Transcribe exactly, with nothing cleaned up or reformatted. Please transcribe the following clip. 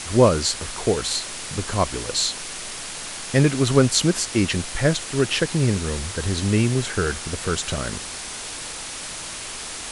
was, of course, the Cobulus. And it was when Smith's agent passed through a checking-in room that his name was heard for the first time.